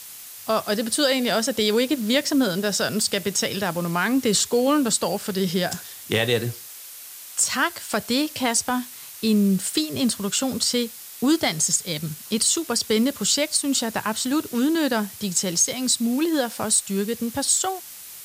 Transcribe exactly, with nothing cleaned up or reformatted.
Og, og det betyder egentlig også, at det er jo ikke virksomheden, der sådan skal betale et abonnement. Det er skolen, der står for det her. Ja, det er det. Tak for det, Kasper. En fin introduktion til uddannelsesappen. Et super spændende projekt, synes jeg, der absolut udnytter digitaliseringens muligheder for at styrke den person,